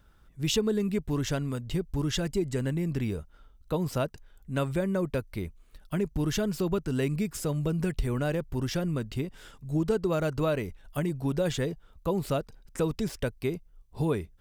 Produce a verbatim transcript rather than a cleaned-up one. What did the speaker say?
विषमलिंगी पुरुषांमध्ये पुरुषाचे जननेंद्रिय कंसात नव्याण्णऊ टक्के आणि पुरुषांसोबत लैंगिक संबंध ठेवणाऱ्या पुरुषांमध्ये गुदद्वाराद्वारे आणि गुदाशय कंसात चौतीस टक्के होय.